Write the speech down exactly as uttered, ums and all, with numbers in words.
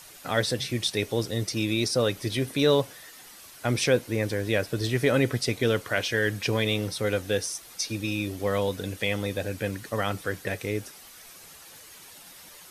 are such huge staples in T V. So like, did you feel, I'm sure the answer is yes, but did you feel any particular pressure joining sort of this T V world and family that had been around for decades?